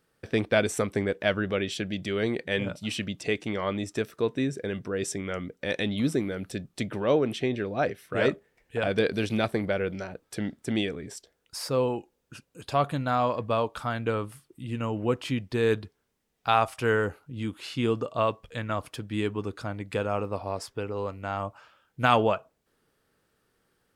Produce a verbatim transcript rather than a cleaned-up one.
I think that is something that everybody should be doing, and yeah. you should be taking on these difficulties and embracing them and, and using them to to grow and change your life, right? Yeah. yeah. Uh, there, there's nothing better than that, to to me at least. So talking now about kind of, you know, what you did after you healed up enough to be able to kind of get out of the hospital, and now, now what?